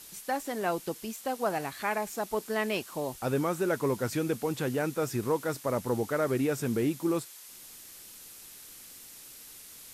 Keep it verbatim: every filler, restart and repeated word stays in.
Estás en la autopista Guadalajara-Zapotlanejo. Además de la colocación de ponchallantas y rocas para provocar averías en vehículos,